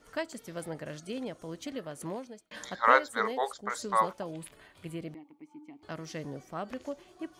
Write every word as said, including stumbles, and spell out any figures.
В качестве вознаграждения получили возможность отправиться на экскурсию в Златоуст, где ребята посетят оружейную фабрику и